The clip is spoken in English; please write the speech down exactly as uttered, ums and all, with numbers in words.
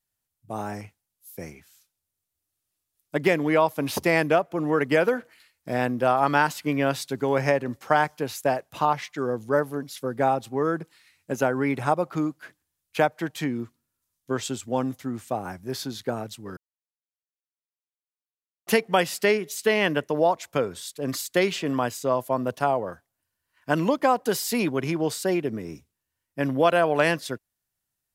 by faith. Again, we often stand up when we're together, and uh, I'm asking us to go ahead and practice that posture of reverence for God's word as I read Habakkuk chapter two, verses one through five. This is God's word. Take my stand at the watchpost and station myself on the tower, and look out to see what he will say to me and what I will answer.